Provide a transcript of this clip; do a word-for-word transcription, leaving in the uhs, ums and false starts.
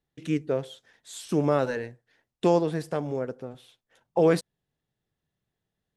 chiquitos, su madre, todos están muertos. O es